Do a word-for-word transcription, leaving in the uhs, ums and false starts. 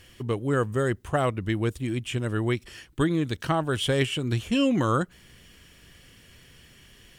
But we're very proud to be with you each and every week, bringing you the conversation, the humor,